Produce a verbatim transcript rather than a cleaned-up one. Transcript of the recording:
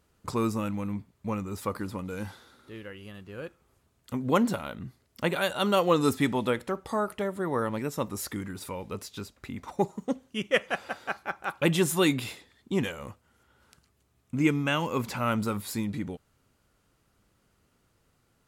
clothesline one one of those fuckers one day. Dude, are you gonna do it? One time. Like I, I'm not one of those people like they're parked everywhere. I'm like, that's not the scooter's fault. That's just people. Yeah. I just like, you know, the amount of times I've seen people